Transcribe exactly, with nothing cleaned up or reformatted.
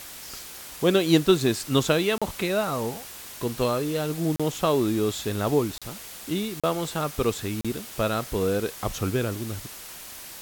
Bueno, y entonces nos habíamos quedado con todavía algunos audios en la bolsa y vamos a proseguir para poder absolver algunas